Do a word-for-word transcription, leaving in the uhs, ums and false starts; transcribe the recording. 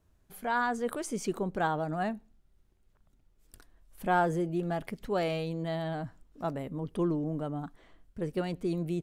Frase, questi si compravano, eh? Frase di Mark Twain, eh, vabbè, molto lunga, ma praticamente invita